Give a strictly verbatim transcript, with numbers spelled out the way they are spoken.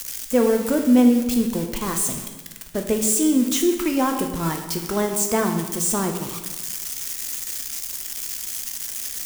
There were a good many people passing, but they seemed too preoccupied to glance down at the sidewalk.